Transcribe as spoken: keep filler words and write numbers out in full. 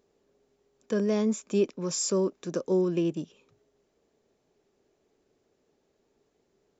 the land's deed was sold to the old lady